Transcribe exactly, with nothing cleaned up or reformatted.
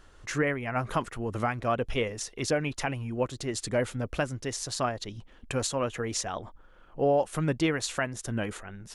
Dreary and uncomfortable the Vanguard appears, it's only telling you what it is to go from the pleasantest society to a solitary cell, or from the dearest friends to no friends.